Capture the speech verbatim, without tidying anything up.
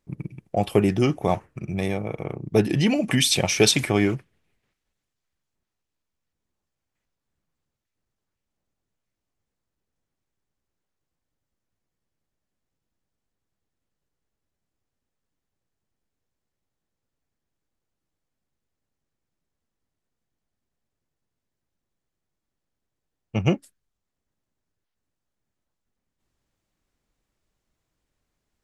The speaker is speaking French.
entre les deux, quoi. Mais euh, bah, dis-moi en plus, tiens, je suis assez curieux. Mhm.